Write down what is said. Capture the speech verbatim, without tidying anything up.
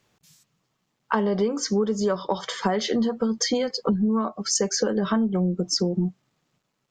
Allerdings wurde sie auch oft falsch interpretiert und nur auf sexuelle Handlungen bezogen.